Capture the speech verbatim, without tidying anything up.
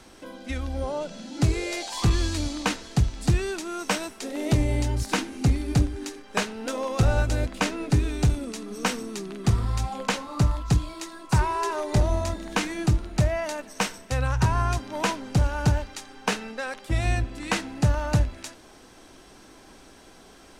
You want me to do the things to you that no other can do. I want you bad, and I, I won't lie, and I can't deny.